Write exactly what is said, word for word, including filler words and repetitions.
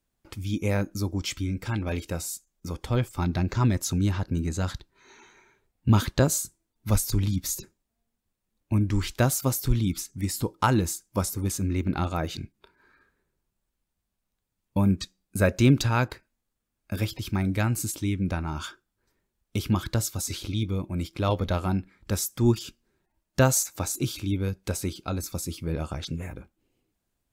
wie er so gut spielen kann, weil ich das so toll fand. Dann kam er zu mir, hat mir gesagt, mach das, was du liebst. Und durch das, was du liebst, wirst du alles, was du willst im Leben erreichen. Und seit dem Tag richte ich mein ganzes Leben danach. Ich mache das, was ich liebe, und ich glaube daran, dass durch das, was ich liebe, dass ich alles, was ich will, erreichen werde.